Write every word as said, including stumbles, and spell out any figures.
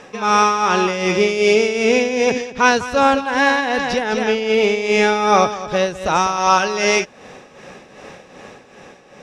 माले हसन जमिया साले